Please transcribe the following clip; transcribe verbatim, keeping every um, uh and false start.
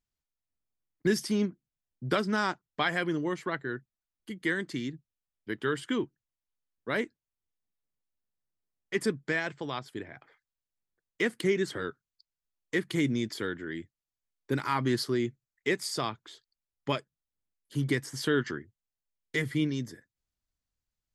This team does not, by having the worst record, get guaranteed Victor or Scoot, right? It's a bad philosophy to have. If Cade is hurt, if Cade needs surgery, then obviously it sucks, but he gets the surgery if he needs it.